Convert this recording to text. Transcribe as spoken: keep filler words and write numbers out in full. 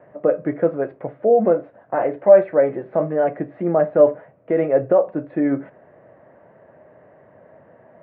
but because of its performance at its price range, it's something I could see myself getting adopted to.